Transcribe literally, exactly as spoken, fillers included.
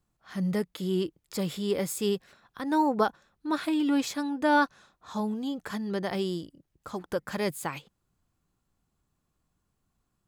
ꯍꯟꯗꯛꯀꯤ ꯆꯍꯤ ꯑꯁꯤ ꯑꯅꯧꯕ ꯃꯍꯩꯂꯣꯏꯁꯪꯗ ꯍꯧꯅꯤ ꯈꯟꯕꯗ ꯑꯩ ꯈꯧꯇꯛ ꯈꯔ ꯆꯥꯏ꯫